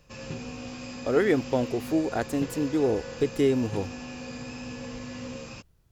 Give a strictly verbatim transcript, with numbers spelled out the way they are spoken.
Ɔrewe mpɔnkɔfuw atenten bi wɔ petee mu hɔ.